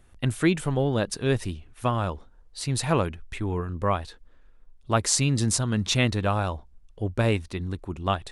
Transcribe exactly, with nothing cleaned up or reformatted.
and freed from all that's earthy, vile, seems hallowed, pure and bright, like scenes in some enchanted isle, or bathed in liquid light.